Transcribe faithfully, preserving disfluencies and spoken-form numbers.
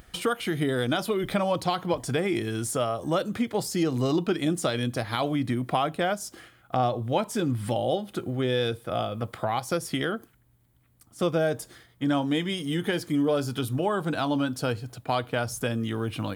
structure here, and that's what we kind of want to talk about today, is uh, letting people see a little bit of insight into how we do podcasts, uh, what's involved with uh, the process here, so that, you know, maybe you guys can realize that there's more of an element to, to podcasts than you originally